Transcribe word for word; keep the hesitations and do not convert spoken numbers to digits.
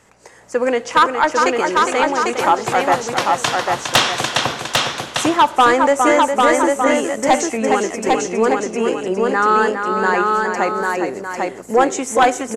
So we're going to chop our chicken the same way we chop our vegetables. See how fine this is? This is the texture you want it to be. You want it to be a non-knife type of food. Once you slice it